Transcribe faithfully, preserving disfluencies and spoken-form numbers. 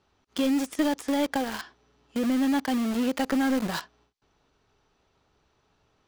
現実が辛いから夢の中に逃げたくなるんだ。